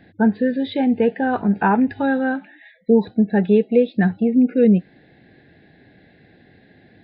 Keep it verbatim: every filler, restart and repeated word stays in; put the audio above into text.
Französische Entdecker und Abenteurer suchten vergeblich nach diesem König